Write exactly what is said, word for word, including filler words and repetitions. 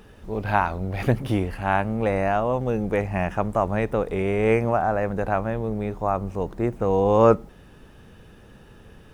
กูถามมึงไปตั้งกี่ครั้งแล้วว่ามึงไปหาคำตอบให้ตัวเองว่าอะไรมันจะทำให้มึงมีความสุขที่สุด